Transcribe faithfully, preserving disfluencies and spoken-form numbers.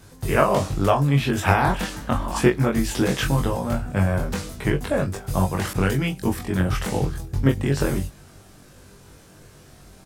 Ja, lang ist es her, Aha. seit wir uns das letzte Mal hier äh, gehört haben. Aber ich freue mich auf die nächste Folge mit dir, Sevi.